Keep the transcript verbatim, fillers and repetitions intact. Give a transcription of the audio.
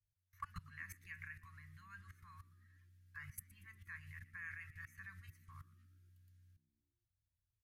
Fue Douglas quien recomendó a Dufault a Steven Tyler para reemplazar a Whitford.